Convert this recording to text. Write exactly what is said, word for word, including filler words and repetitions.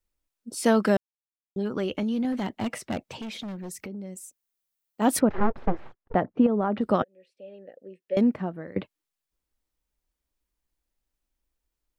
So good. Absolutely. And you know, that expectation of his goodness, that's what helps us, that theological understanding that we've been covered.